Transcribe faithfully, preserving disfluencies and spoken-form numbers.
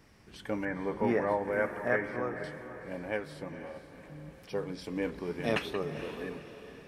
Just come in and look over yes. all the applications. Absolutely. And have some, uh, certainly some input in it. Absolutely.